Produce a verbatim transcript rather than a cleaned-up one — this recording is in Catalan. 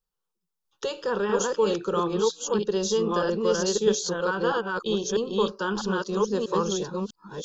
Té carreus policroms i presenta decoració estucada i importants motius de forja.